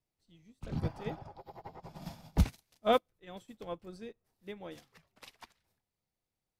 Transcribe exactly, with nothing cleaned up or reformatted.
juste à côté. Hop, et ensuite on va poser les moyens.